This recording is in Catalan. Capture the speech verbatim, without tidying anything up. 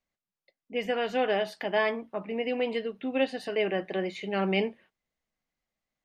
Des d'aleshores, cada any, el primer diumenge d'octubre se celebra, tradicionalment,